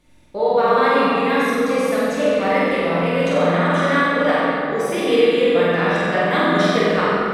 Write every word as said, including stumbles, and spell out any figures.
ओ बहाने बिना सोचे समझे हरन के बारे में जो अनाप शनाप बोला उसे मेरे लिए बर्दाश्त करना मुश्किल था।